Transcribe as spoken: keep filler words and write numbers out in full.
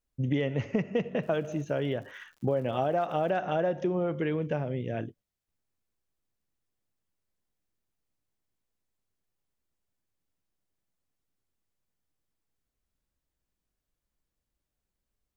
Bien, a ver si sabía. Bueno, ahora, ahora, ahora tú me preguntas a mí, dale.